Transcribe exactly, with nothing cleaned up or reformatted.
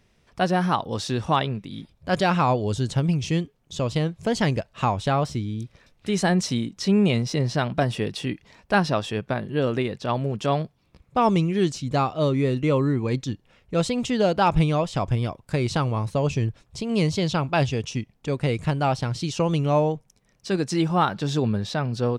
大家好，我是华映迪。大家好，我是陈品勋。首先分享一个好消息，第三期青年线上办学趣大小学办热烈招募中，报名日期到二月六日为止。有兴趣的大朋友小朋友可以上网搜寻青年线上办学趣，就可以看到详细说明咯。这个计划就是我们上周